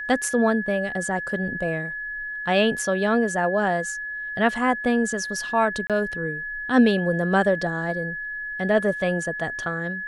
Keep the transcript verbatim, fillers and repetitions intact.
That's the one thing as I couldn't bear. I ain't so young as I was, and I've had things as was hard to go through. I mean when the mother died and, and other things at that time.